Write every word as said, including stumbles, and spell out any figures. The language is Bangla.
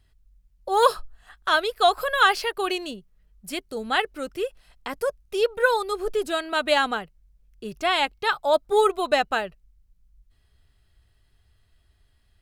ওহ! আমি কখনো আশা করিনি যে তোমার প্রতি এত তীব্র অনুভূতি জন্মাবে আমার। এটা একটা অপূর্ব ব্যাপার।